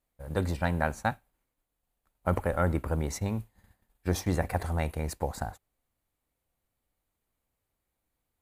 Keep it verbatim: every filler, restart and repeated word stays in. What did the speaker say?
d'oxygène dans le sang. Un, un des premiers signes. Je suis à quatre-vingt-quinze pour cent.